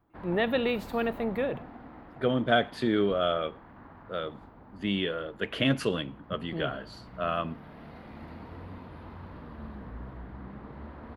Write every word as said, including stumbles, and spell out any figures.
never leads to anything good. Going back to uh, uh, the uh, the canceling of you guys. Um,